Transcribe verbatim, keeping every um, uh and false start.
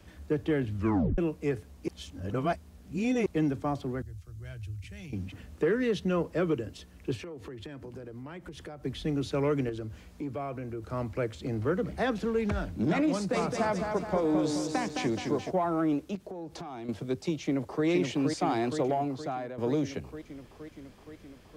that there's very little, if it's not in the fossil record for gradual change. There is no evidence to show, for example, that a microscopic single-cell organism evolved into a complex invertebrate. Absolutely none. Many states have proposed statutes requiring equal time for the teaching of creation science alongside evolution.